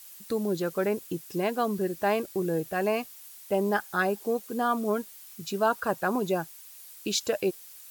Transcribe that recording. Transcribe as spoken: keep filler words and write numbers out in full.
तूं म्हजेकडेन इतले गंभीरतायेन उलयतालें तेन्ना आयकूंक ना म्हूण जीवाक खाता म्हज्या. इश्ट एक